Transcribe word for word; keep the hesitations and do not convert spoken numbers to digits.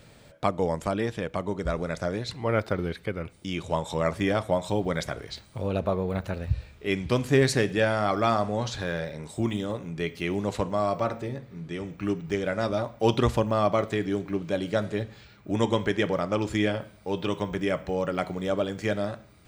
Paco González. Eh, Paco, ¿qué tal? Buenas tardes. Buenas tardes, ¿qué tal? Y Juanjo García. Juanjo, buenas tardes. Hola Paco, buenas tardes. Entonces eh, ya hablábamos eh, en junio de que uno formaba parte de un club de Granada, otro formaba parte de un club de Alicante, uno competía por Andalucía, otro competía por la Comunidad Valenciana,